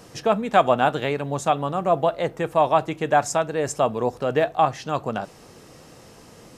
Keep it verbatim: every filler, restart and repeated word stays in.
دانشگاه می‌تواند غیر مسلمانان را با اتفاقاتی که در صدر اسلام رخ داده آشنا کند.